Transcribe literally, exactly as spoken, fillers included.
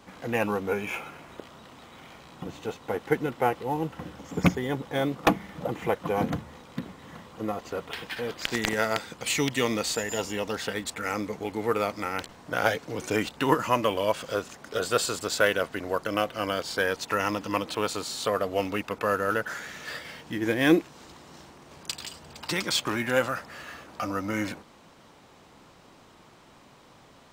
and then remove. And it's just by putting it back on, it's the same in and flick down, and that's it. It's the uh, I showed you on this side as the other side's drawn, but we'll go over to that now. Now with the door handle off, as, as this is the side I've been working at, and I say it's drawn at the minute, so this is sort of one we prepared earlier. You then take a screwdriver and remove